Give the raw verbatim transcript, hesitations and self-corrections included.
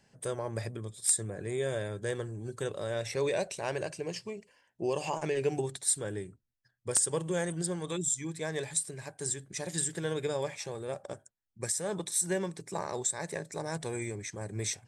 طبعا بحب البطاطس المقلية دايما، ممكن ابقى شاوي اكل، عامل اكل مشوي واروح اعمل جنبه بطاطس مقلية. بس برضو يعني بالنسبة لموضوع الزيوت، يعني لاحظت ان حتى الزيوت، مش عارف الزيوت اللي انا بجيبها وحشة ولا لا، بس انا البطاطس دايما بتطلع او ساعات يعني بتطلع معايا طرية مش مقرمشة.